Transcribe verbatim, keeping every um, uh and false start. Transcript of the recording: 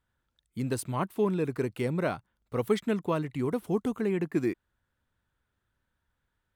இந்த ஸ்மார்ட்போன்ல இருக்குற camera professional குவாலிட்டியோட போட்டோக்களை எடுக்குது.